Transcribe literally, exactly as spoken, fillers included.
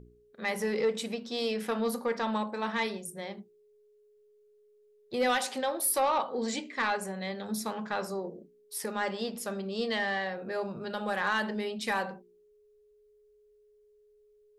Mas eu, eu tive que, o famoso, cortar o mal pela raiz, né? E eu acho que não só os de casa, né? Não só, no caso, seu marido, sua menina, meu, meu namorado, meu enteado.